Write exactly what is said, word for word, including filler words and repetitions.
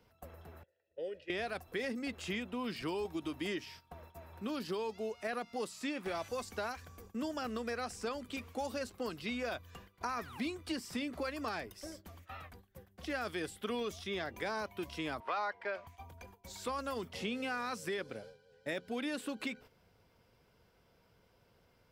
onde era permitido o jogo do bicho. No jogo era possível apostar numa numeração que correspondia a vinte e cinco animais. Tinha avestruz, tinha gato, tinha vaca, só não tinha a zebra. É por isso que